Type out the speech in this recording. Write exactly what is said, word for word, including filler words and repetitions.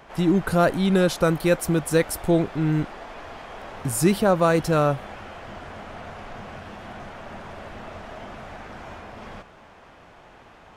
Die Ukraine stand jetzt mit sechs Punkten sicher weiter.